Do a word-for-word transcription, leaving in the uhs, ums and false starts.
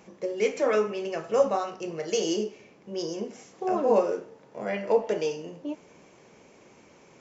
The literal meaning of lobang in Malay means hole. a hole or an opening. Yeah.